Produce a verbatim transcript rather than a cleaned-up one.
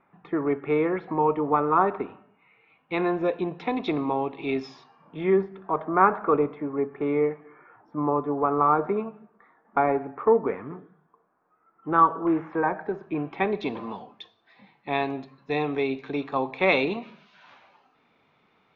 to repairs mode when lighting, and the intelligent mode is used automatically to repair the module when lighting by the program. Now we select the intelligent mode and then we click OK.